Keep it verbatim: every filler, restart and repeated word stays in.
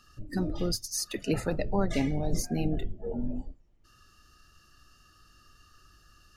composed strictly for the organ, was named